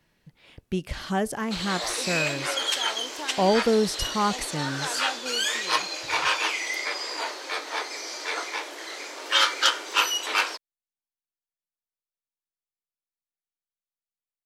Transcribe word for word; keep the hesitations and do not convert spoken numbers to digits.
Because I have C I R S, all those toxins